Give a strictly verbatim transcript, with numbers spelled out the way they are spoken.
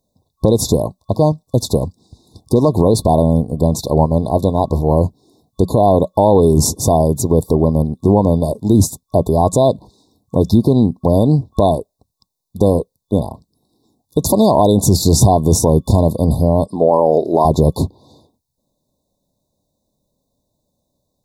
But it's true. Okay? It's true. Good luck roast battling against a woman. I've done that before. The crowd always sides with the women, the woman, at least at the outset. Like, you can win, but the, you know, it's funny how audiences just have this, like, kind of inherent moral logic